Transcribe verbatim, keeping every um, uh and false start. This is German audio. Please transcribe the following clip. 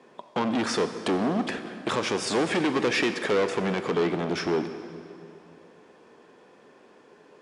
Und ich so, Dude, ich habe schon so viel über das Shit gehört von meinen Kollegen in der Schule.